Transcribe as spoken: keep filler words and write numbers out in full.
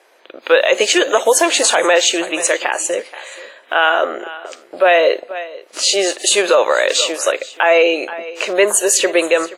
but I think she was, the whole time she was talking about it, she was being sarcastic. Um, but she's she was over it. She was like, I convinced Mister Bingham